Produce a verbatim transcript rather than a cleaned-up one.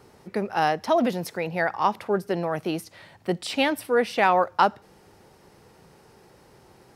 uh, television screen here off towards the northeast. The chance for a shower up